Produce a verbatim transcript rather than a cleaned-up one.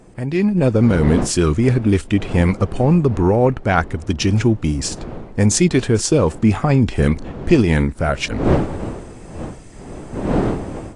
And in another moment Sylvia had lifted him upon the broad back of the gentle beast, and seated herself behind him, pillion fashion.